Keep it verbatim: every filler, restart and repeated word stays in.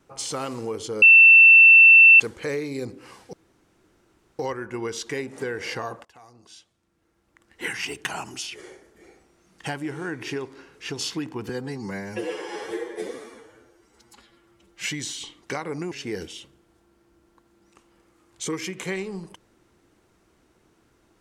son was a to pay in order to escape their sharp tongues. Here she comes. Have you heard she'll she'll sleep with any man? She's got a new she is. So she came